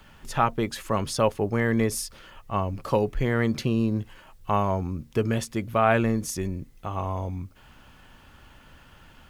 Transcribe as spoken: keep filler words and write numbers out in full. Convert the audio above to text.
Topics from self-awareness, um, co-parenting, um, domestic violence, and um,